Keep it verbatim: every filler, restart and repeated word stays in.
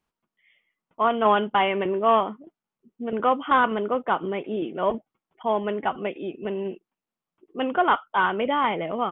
พอนอนไปมันก็มันก็ภาพมันก็กลับมาอีกแล้วพอมันกลับมาอีกมันมันก็หลับตาไม่ได้แล้วอะ